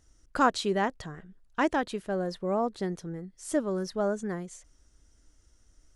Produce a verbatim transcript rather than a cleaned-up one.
Caught you that time. I thought you fellas were all gentlemen, civil as well as nice.